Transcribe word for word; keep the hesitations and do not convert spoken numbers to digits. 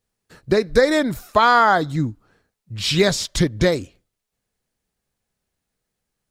They, they didn't fire you just today.